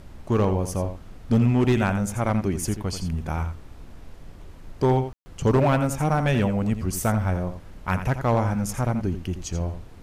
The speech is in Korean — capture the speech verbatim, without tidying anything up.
부끄러워서 눈물이 나는 사람도 있을 것입니다. 또 조롱하는 사람의 영혼이 불쌍하여 안타까워하는 사람도 있겠죠.